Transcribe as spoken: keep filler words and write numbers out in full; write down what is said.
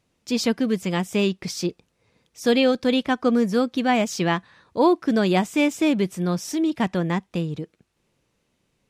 地植物が生育し、それを取り囲む雑木林は多くの野生生物の住処となっている。